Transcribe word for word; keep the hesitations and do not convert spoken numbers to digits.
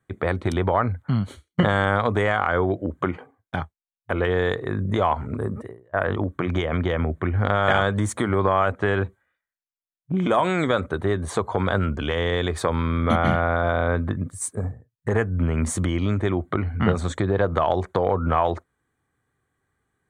helt til i baren. Mm. eh, og det er jo Opel. Ja. Eller, ja, Opel G M, G M Opel. Eh, ja. De skulle jo da etter lang ventetid, så kom endelig liksom eh, redningsbilen til Opel. Mm. Den som skulle redde alt og ordne alt